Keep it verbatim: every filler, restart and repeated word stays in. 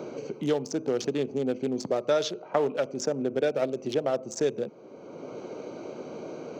في يوم ستة وعشرين اثنين ألفين وسبعة عشر حول اعتصام البلاد على التي جمعت السادة